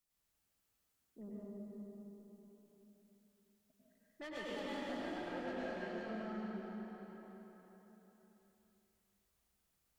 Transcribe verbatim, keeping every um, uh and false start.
嗯，那你看日本的，日本的有人说吗？